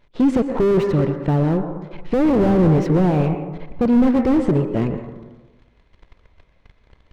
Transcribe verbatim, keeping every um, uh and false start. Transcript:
He's a queer sort of fellow, very well in his way, but he never does anything.